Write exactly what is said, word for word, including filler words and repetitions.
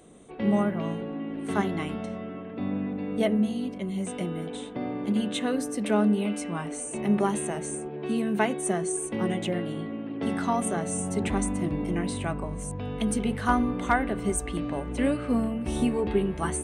mortal, finite, yet made in his image, and he chose to draw near to us and bless us. He invites us on a journey. He calls us to trust him in our struggles and to become part of his people, through whom he will bring blessing.